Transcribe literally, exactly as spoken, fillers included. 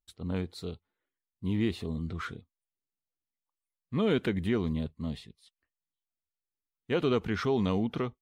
становится невесело на душе. Но это к делу не относится. Я туда пришел на утро,